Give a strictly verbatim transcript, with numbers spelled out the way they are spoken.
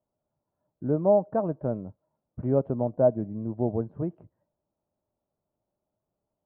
Le mont Carleton, plus haute montagne du Nouveau-Brunswick,